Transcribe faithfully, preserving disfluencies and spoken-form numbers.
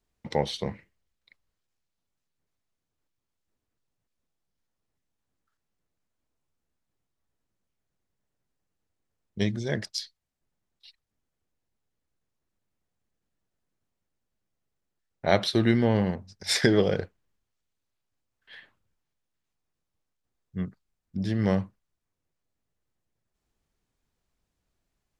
penses, toi? Exact. Absolument. C'est vrai. Hmm. Dis-moi.